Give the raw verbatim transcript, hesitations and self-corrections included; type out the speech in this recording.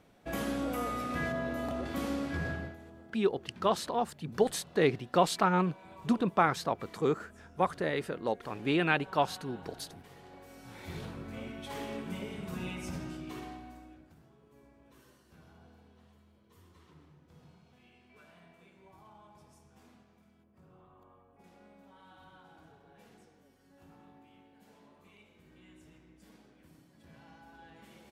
Pier op die kast af, die botst tegen die kast aan, doet een paar stappen terug, wacht even, loopt dan weer naar die kast toe, botst.